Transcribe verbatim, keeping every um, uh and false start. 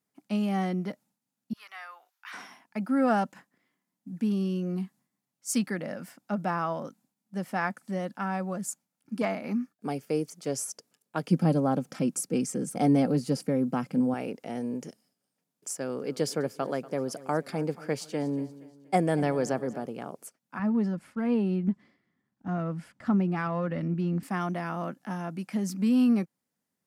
And, you know, I grew up being secretive about the fact that I was gay. My faith just occupied a lot of tight spaces, and it was just very black and white. And so it just sort of felt like there was our kind of Christian, and then there was everybody else. I was afraid of coming out and being found out uh, because being a